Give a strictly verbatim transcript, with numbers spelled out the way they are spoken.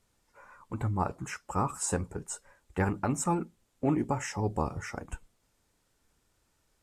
Untermalten Sprachsamples, deren Anzahl unüberschaubar erscheint.